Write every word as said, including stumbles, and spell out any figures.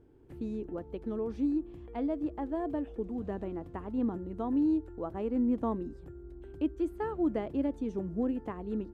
والتكنولوجي الذي أذاب الحدود بين التعليم النظامي وغير النظامي. اتساع دائرة جمهور تعليم